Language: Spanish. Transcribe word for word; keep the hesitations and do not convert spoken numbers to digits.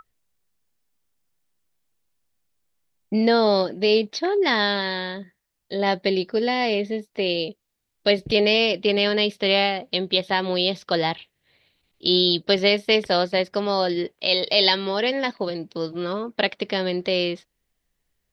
No, de hecho la, la película es este, pues tiene, tiene una historia, empieza muy escolar. Y pues es eso, o sea, es como el, el, el amor en la juventud, ¿no? Prácticamente es.